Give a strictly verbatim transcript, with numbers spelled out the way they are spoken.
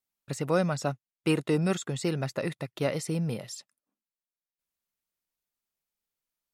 Varsi voimansa, piirtyi myrskyn silmästä yhtäkkiä esiin mies.